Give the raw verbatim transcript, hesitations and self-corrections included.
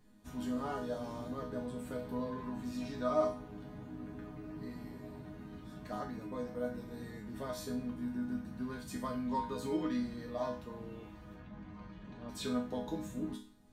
funzionaria, noi abbiamo sofferto la loro fisicità e capita poi di prendere, di farsi di, di, di, di doversi fare un gol da soli e l'altro un'azione un po' confusa.